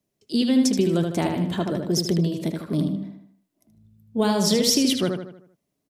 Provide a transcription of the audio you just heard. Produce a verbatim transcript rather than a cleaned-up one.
Even to be looked at in public was beneath a queen. While Xerxes re-